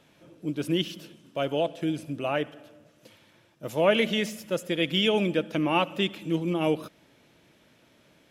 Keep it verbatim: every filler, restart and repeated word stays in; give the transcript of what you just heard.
und es nicht bei Worthülsen bleibt. Erfreulich ist, dass die Regierung in der Thematik nun auch